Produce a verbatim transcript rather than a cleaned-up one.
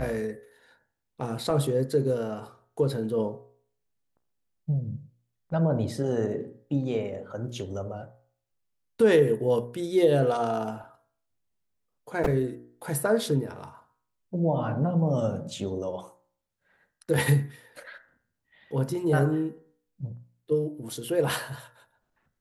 在啊上学这个过程中。嗯，那么你是毕业很久了吗？对，我毕业了快快三十年了。哇，那么久了哦。对，我今年那嗯，都五十岁了。